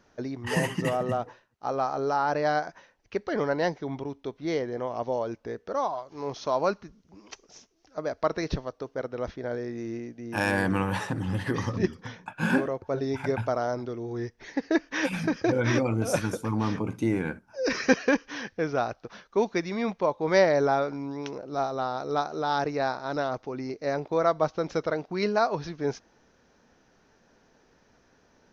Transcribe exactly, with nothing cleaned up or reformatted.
lì in mezzo alla- alla- all'area, che poi non ha neanche un brutto piede, no? A volte, però non so, a volte, vabbè, a parte che ci ha fatto perdere la finale di, di- Eh, me di- lo, me lo di- ricordo. di Europa League parando lui. Me lo ricordo e si trasforma in portiere. Esatto. Comunque dimmi un po' com'è la- mh, la- la- la- l'aria a Napoli? È ancora abbastanza tranquilla o si pensa...